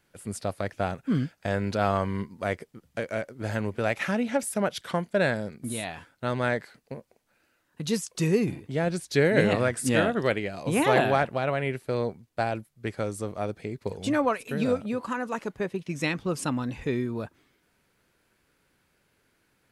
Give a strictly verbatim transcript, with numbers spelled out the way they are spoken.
and stuff like that. Mm. And um, like uh, uh, the hen would be like, how do you have so much confidence? Yeah. And I'm like, well, I just do. Yeah, I just do. Yeah. Like, screw yeah. everybody else. Yeah. Like, why, why do I need to feel bad because of other people? Do you know what? You're, you're kind of like a perfect example of someone who